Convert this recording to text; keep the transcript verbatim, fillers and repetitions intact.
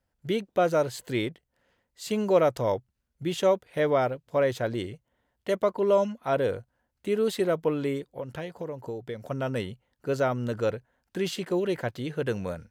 Big बाजार street, Singarathope, bishop हेबार फरायसालि, टेपाकुलम आरो तिरुचिरापल्ली अन्थाइ खरंखौ बेंखननानै गोजाम नोगोर ट्रिचीखौ रैखाथि होदोंमोन।